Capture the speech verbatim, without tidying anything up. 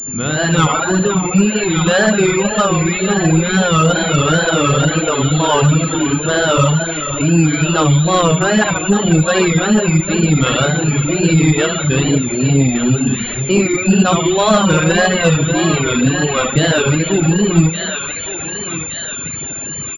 ما نعبدهم إلا ليقربونا إلى الله زلفى إن الله يحكم بينهم فيما هم فيه يختلفون إن الله لا يهدي من هو كاذب